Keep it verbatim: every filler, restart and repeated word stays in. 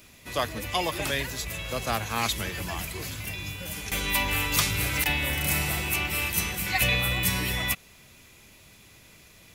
Contact met alle gemeentes dat daar haast mee gemaakt wordt.